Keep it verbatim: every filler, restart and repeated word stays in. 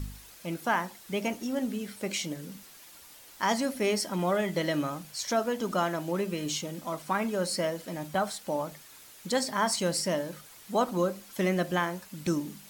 In fact, they can even be fictional. As you face a moral dilemma, struggle to garner motivation, or find yourself in a tough spot, just ask yourself, what would fill in the blank do?